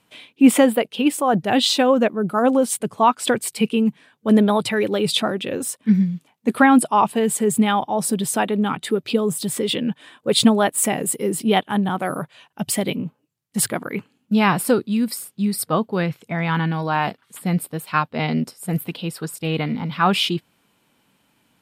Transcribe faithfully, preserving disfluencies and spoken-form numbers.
He says that case law does show that regardless, the clock starts ticking when the military lays charges. Mm-hmm. The Crown's office has now also decided not to appeal this decision, which Nolet says is yet another upsetting discovery. Yeah, so you've you spoke with Ariana Nolet since this happened, since the case was stayed, and, and how she